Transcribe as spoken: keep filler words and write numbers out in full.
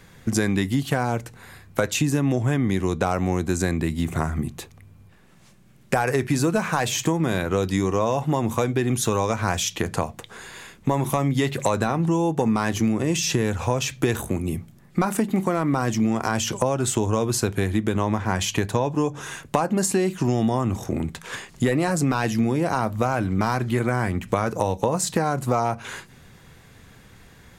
زندگی کرد و چیز مهمی رو در مورد زندگی فهمید. در اپیزود هشتم رادیو راه ما میخوایم بریم سراغ هشت کتاب. ما میخوایم یک آدم رو با مجموعه شعرهاش بخونیم. من فکر میکنم مجموعه اشعار سهراب سپهری به نام هشت کتاب رو باید مثل یک رمان خوند. یعنی از مجموعه اول مرگ رنگ باید آغاز کرد و